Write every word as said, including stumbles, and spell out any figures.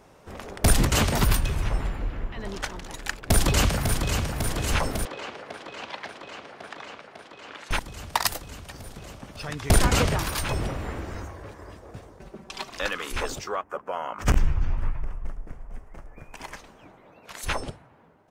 Enemy contact. Changing. Enemy has dropped the bomb.